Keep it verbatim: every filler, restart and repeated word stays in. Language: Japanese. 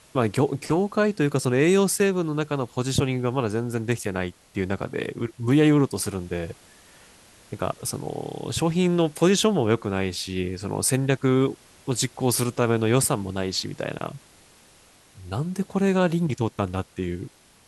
まあ、業、業界というか、その栄養成分の中のポジショニングがまだ全然できてないっていう中で、う無理やり売ろうとするんで、なんか、その、商品のポジションも良くないし、その戦略を実行するための予算もないし、みたいな。なんでこれが倫理通ったんだっていう。